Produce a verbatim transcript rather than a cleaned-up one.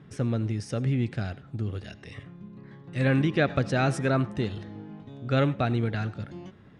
संबंधी सभी विकार दूर हो जाते हैं। एरंडी का पचास ग्राम तेल गर्म पानी में डालकर